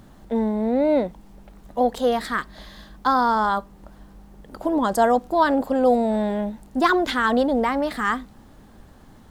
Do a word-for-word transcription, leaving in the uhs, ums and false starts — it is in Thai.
อืมโอเคค่ะเอ่อคุณหมอจะรบกวนคุณลุงย่ำเท้านิดนึงได้ไหมคะ